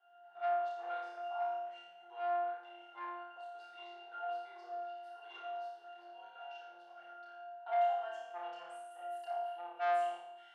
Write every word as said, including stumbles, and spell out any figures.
äh, ich eine Angst erfahren möchten über die Hospice-Lesen hinausgeht, sondern sich inspirieren lassen durch diese neue Darstellungsvariante. Autor Martin Wolters setzt auf Innovation.